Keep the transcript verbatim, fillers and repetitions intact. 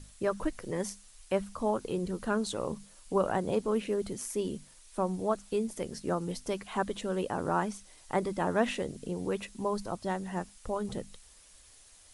Your quickness, if called into counsel, will enable you to see from what instincts your mistakes habitually arise and the direction in which most of them have pointed.